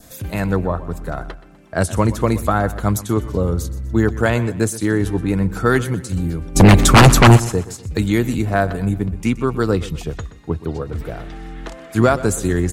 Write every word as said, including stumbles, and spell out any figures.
and their walk with God. As twenty twenty-five comes to a close, we are praying that this series will be an encouragement to you to make twenty twenty-six a year that you have an even deeper relationship with the Word of God. Throughout this series,